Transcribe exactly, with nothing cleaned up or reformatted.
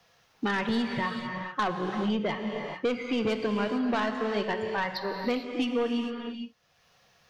Marisa, aburrida, decide tomar un vaso de gazpacho del frigorífico.